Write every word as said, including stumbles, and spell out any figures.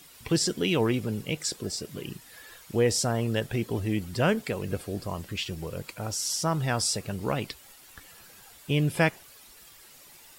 implicitly or even explicitly, we're saying that people who don't go into full-time Christian work are somehow second-rate. In fact,